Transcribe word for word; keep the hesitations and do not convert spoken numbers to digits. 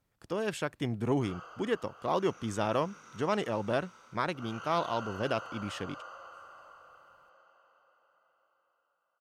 Kto je však tým druhým? Bude to Claudio Pizarro, Giovanni Elber, Marek Mintal alebo Vedat Ibiševič.